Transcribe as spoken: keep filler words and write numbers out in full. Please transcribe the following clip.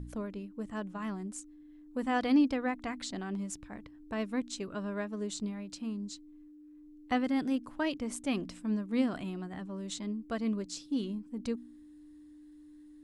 authority without violence, without any direct action on his part, by virtue of a revolutionary change, evidently quite distinct from the real aim of the evolution, but in which he, the Duke